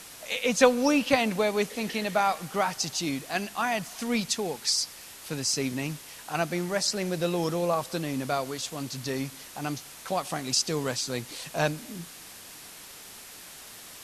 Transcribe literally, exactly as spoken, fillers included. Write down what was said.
It's a weekend where we're thinking about gratitude. And I had three talks for this evening. And I've been wrestling with the Lord all afternoon about which one to do. And I'm quite frankly still wrestling. Um,